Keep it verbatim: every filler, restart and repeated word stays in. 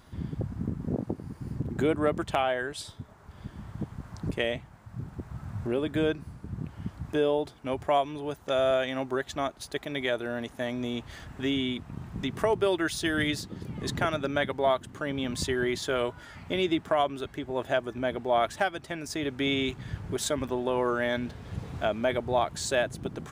Good rubber tires. Okay, really good build. No problems with uh, you know, bricks not sticking together or anything. The the the Pro Builder series is kind of the Mega Bloks premium series, so any of the problems that people have had with Mega Bloks have a tendency to be with some of the lower end uh, Mega Bloks sets, but the